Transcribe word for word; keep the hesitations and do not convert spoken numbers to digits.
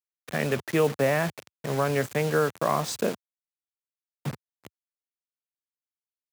kind of peel back and run your finger across it.